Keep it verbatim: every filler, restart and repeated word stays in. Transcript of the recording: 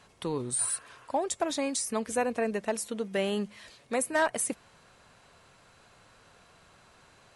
Conte pra gente, se não quiser entrar em detalhes, tudo bem. Mas né, se